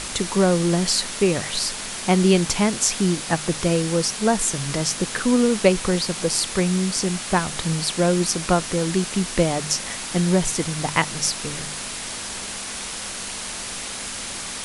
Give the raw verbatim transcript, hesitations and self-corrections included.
to grow less fierce, and the intense heat of the day was lessened as the cooler vapors of the springs and fountains rose above their leafy beds and rested in the atmosphere.